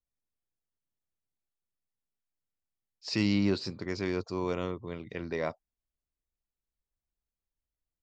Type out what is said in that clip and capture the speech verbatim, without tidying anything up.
Sí, yo siento que ese video estuvo bueno con el, el de Gap.